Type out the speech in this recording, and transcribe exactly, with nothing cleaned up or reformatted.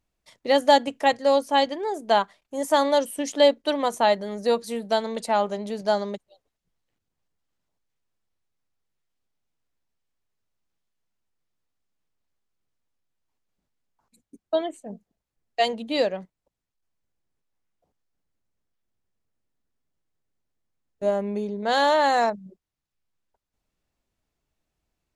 Biraz daha dikkatli olsaydınız da insanları suçlayıp durmasaydınız. Yok cüzdanımı çaldın, cüzdanımı. Konuşun. Ben gidiyorum. Ben bilmem.